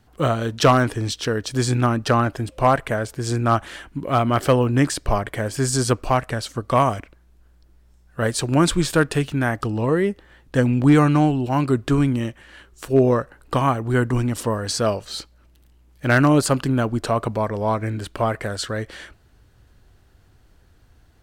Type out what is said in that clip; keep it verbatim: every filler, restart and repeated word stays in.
uh, Jonathan's church. This is not Jonathan's podcast. This is not uh, my fellow Nick's podcast. This is a podcast for God. Right? So once we start taking that glory, then we are no longer doing it for God. We are doing it for ourselves. And I know it's something that we talk about a lot in this podcast, right?